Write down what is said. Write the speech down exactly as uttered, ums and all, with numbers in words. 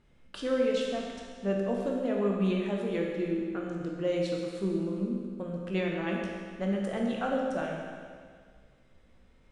Curious fact that often there will be a heavier dew under the blaze of a full moon on a clear night than at any other time.